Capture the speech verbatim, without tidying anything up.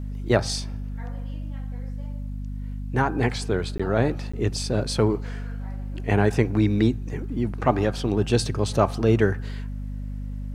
Yes. Are we meeting on Thursday? Not next Thursday, right? It's uh, so, and I think we meet, you probably have some logistical stuff later.